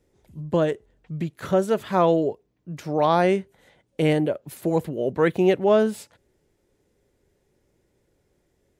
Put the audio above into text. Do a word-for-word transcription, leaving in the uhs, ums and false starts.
but because of how dry and fourth wall breaking it was,